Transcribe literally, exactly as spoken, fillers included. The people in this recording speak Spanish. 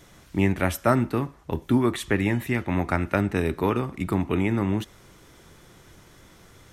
Mientras tanto, obtuvo experiencia como cantante de coro y componiendo música.